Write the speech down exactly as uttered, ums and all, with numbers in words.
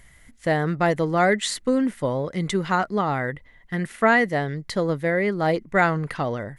them by the large spoonful into hot lard, and fry them till a very light brown color.